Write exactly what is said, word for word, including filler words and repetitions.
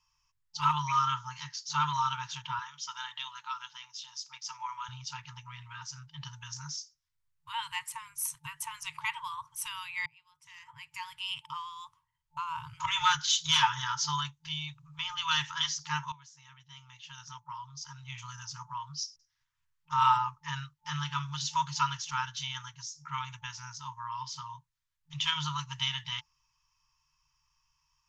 So I have a lot of like ex- so I have a lot of extra time. So then I do like other things, to just make some more money, so I can like reinvest in, into the business. Wow, that sounds that sounds incredible. So you're able to like delegate all. Um, Pretty much, yeah, yeah. So like the mainly what I, I just kind of oversee everything, make sure there's no problems, and usually there's no problems. Uh, and and like I'm just focused on like strategy and like just growing the business overall. So in terms of like the day to day.